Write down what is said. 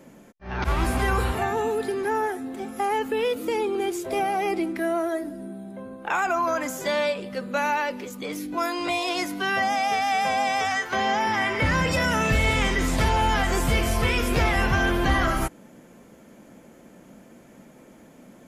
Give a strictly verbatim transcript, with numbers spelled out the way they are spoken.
I'm still holding on to everything that's dead and gone. I don't wanna say goodbye, cause this one means forever. Now you're in the stars, and six weeks never felt.